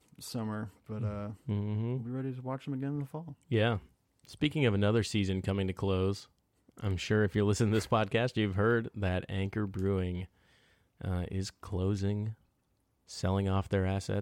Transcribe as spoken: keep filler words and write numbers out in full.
summer, but uh, mm-hmm. we'll be ready to watch them again in the fall. Yeah. Speaking of another season coming to close, I'm sure if you're listening to this podcast, you've heard that Anchor Brewing uh, is closing, selling off their assets.